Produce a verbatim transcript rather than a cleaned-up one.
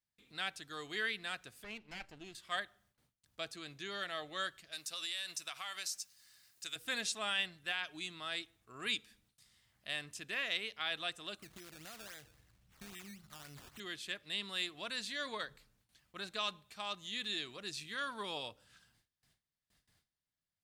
not to grow weary, not to faint, not to lose heart, but to endure in our work until the end, to the harvest, to the finish line, that we might reap. And today, I'd like to look with you at another theme on stewardship, namely, what is your work? What has God called you to do? What is your role?